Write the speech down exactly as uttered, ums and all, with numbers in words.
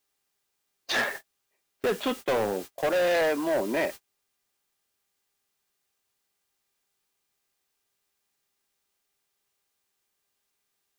じゃあちょっと、これもうね、